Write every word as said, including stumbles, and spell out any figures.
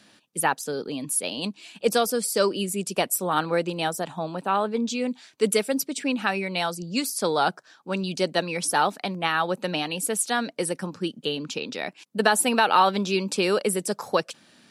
is absolutely insane. It's also so easy to get salon-worthy nails at home with Olive and June. The difference between how your nails used to look when you did them yourself and now with the Mani system is a complete game changer. The best thing about Olive and June too is it's a quick